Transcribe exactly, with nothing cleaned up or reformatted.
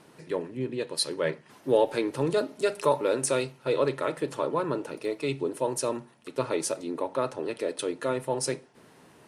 用於呢一個水域。和平統一、一國兩制係我哋解決台灣問題嘅基本方針，亦都係實現國家統一嘅最佳方式。